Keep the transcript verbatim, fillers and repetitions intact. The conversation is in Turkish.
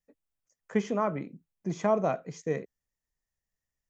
Kışın abi dışarıda işte